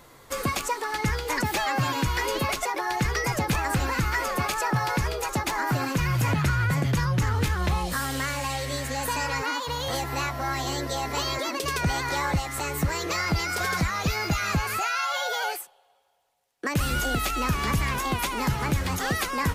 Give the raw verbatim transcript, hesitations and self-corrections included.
My name is no, my sign is no, my number is no.